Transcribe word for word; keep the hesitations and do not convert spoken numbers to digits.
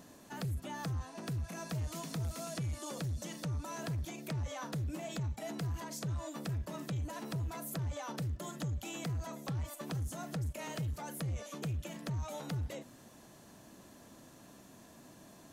Cabelo colorido de tomara que caia, meia preta rastão pra combinar com uma saia. Tudo que ela faz, as outras querem fazer. E que tal uma bebê?